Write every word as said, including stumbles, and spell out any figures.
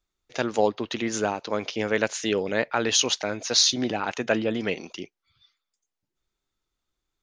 È talvolta utilizzato anche in relazione alle sostanze assimilate dagli alimenti.